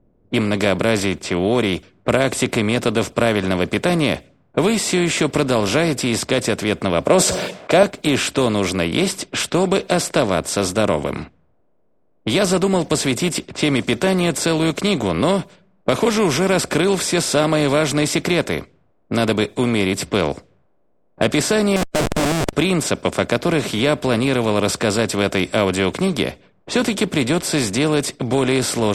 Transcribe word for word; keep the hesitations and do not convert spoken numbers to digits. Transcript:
и многообразие теорий, практик и методов правильного питания, вы все еще продолжаете искать ответ на вопрос, как и что нужно есть, чтобы оставаться здоровым. Я задумал посвятить теме питания целую книгу, но, похоже, уже раскрыл все самые важные секреты. Надо бы умерить пыл. Описание принципов, о которых я планировал рассказать в этой аудиокниге, все-таки придется сделать более сложным.